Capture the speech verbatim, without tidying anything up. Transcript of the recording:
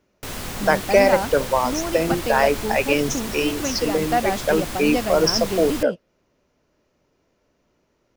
The ಮೊದಲ character was ನೂರ then ಇಪ್ಪತ್ತೇಳ tied against to T a twenty cylindrical ಅಂತಾರಾಷ್ಟ್ರೀಯ paper ಪಂದ್ಯಗಳನ್ನ supporter. ಗೆದ್ದಿದೆ.